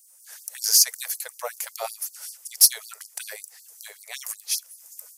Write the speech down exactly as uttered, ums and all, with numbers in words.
is a significant break above the two hundred day moving average.